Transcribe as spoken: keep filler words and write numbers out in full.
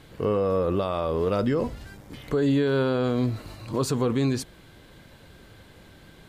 uh, la radio? Păi uh, o să vorbim despre